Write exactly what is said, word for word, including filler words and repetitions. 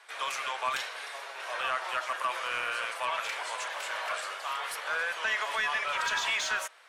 Dążył do obali, ale jak, jak naprawdę walka nie potoczyła się. Te jego pojedynki wcześniejsze